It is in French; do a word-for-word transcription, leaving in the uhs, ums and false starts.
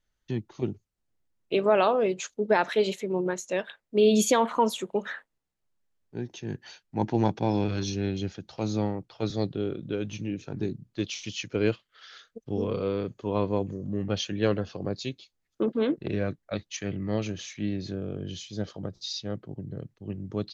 Ok, cool. Et voilà, et du coup, bah, après, j'ai fait mon master. Mais ici en France, du coup. Ok. Moi, pour ma part, euh, j'ai, j'ai fait trois ans, trois ans de, de, d'uni- enfin, d'é- d'études supérieures pour, euh, pour avoir mon, mon bachelier en informatique. Mhm. Et ac- actuellement, je suis, euh, je suis informaticien pour une, pour une boîte